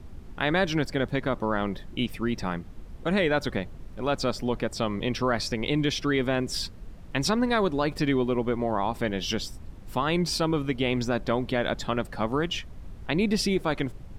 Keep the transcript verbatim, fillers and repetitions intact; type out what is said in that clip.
I imagine it's going to pick up around E three time. But hey, that's okay. It lets us look at some interesting industry events. And something I would like to do a little bit more often is just find some of the games that don't get a ton of coverage. I need to see if I can